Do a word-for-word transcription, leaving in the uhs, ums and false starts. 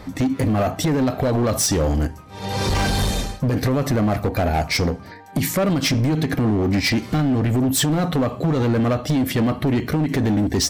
e malattie della coagulazione. Bentrovati da Marco Caracciolo. I farmaci biotecnologici hanno rivoluzionato la cura delle malattie infiammatorie croniche dell'intestino.